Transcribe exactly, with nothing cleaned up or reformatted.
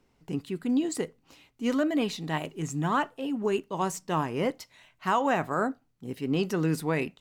think you can use it. The elimination diet is not a weight loss diet. However, if you need to lose weight,